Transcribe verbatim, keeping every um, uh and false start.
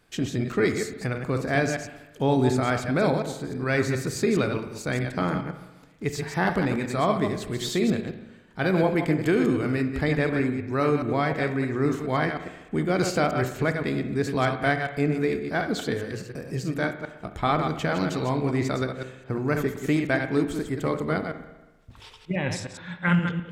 increase. And of course, as all this ice melts, it raises the sea level at the same time. It's happening. It's obvious. We've seen it. I don't know what we can do. I mean, paint every road white, every roof white. We've got to start reflecting this light back into the atmosphere. Isn't that a part of the challenge, along with these other horrific feedback loops that you talk about? Yes. And